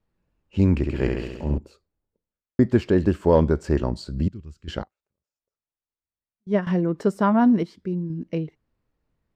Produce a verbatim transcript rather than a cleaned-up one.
hingekriegt. Und bitte stell dich vor und erzähl uns, wie du das geschafft hast. Ja, hallo zusammen, ich bin El